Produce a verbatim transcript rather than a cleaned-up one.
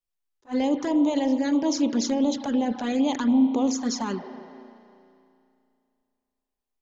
Peleu també les gambes i passeu-les per la paella amb un pols de sal.